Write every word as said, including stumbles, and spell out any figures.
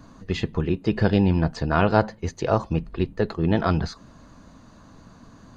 lesbische Politikerin im Nationalrat ist sie auch Mitglied der Grünen Andersrum.